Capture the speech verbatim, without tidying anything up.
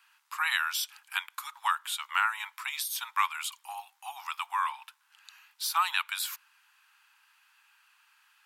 prayers, and good works of Marian priests and brothers all over the world. Sign up is free.